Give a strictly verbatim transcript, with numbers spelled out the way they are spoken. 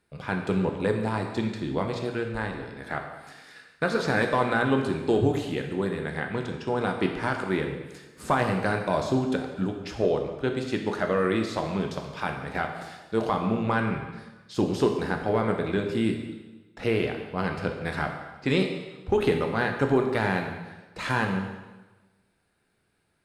พันจนหมดเล่มได้จึงถือว่าไม่ใช่เรื่องง่ายเลยนะครับนักศึกษาในตอนนั้นรวมถึงตัวผู้เขียนด้วยเนี่ยนะฮะเมื่อถึงช่วงเวลาปิดภาคเรียนไฟแห่งการต่อสู้จะลุกโชนเพื่อพิชิต vocabulary สองหมื่นสองพัน นะครับด้วยความมุ่งมั่นสูงสุดนะฮะเพราะว่ามันเป็นเรื่องที่เท่ว่างั้นเถอะนะครับทีนี้ผู้เขียนบอกว่ากระบวนการทาง